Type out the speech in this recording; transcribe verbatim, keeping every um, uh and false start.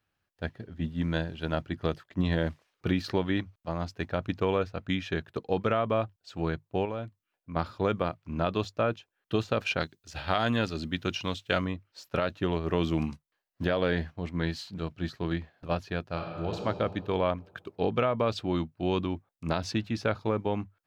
tak vidíme, že napríklad v knihe Príslovy v dvanástej kapitole sa píše, kto obrába svoje pole, má chleba nadostač, to sa však zháňa so zbytočnosťami, stratil rozum. Ďalej môžeme ísť do Príslovy dvadsiata ôsma kapitola. Kto obrába svoju pôdu, nasytí sa chlebom,